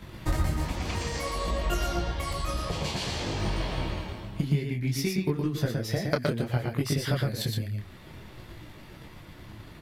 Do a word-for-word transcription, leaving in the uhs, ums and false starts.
ये BBC Urdu service है। अब तो खबरें सुनिए।